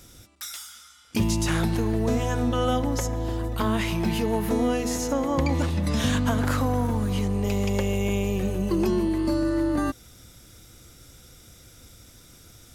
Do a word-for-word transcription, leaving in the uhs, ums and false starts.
Each time the wind blows, I hear your voice, so I call your name.